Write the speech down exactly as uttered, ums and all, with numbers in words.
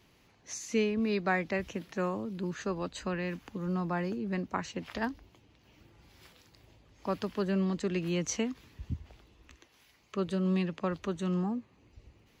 Same এই বাড়িটার ক্ষেত্রেও দুশো বছরের পুরনো বাড়ি, ইভেন পাশেরটা কত প্রজন্ম চলে গিয়েছে, প্রজন্মের পর প্রজন্ম।